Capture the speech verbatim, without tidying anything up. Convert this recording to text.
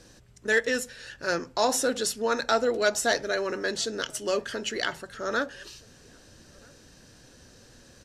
There is um, also just one other website that I want to mention. That's Low Country Africana.